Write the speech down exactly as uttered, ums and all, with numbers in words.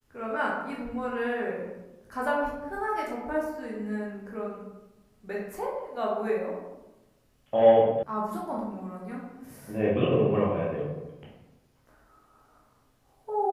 그러면 이 동물을 가장 흔하게 접할 수 있는 그런 매체가 뭐예요? 어. 아, 무조건 동물원이요? 네, 무조건 동물원 가야 돼요. 어,